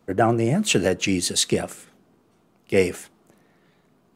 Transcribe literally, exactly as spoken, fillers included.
Write down the answer that Jesus gave. gave.